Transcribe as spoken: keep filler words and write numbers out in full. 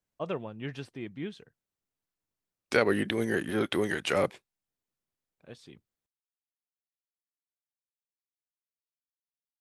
other one. You're just the abuser. Yeah, but you're doing your you're doing your job. I see.